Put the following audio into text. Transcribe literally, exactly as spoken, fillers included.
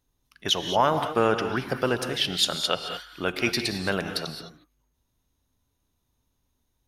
is a wild bird rehabilitation centre located in Millington.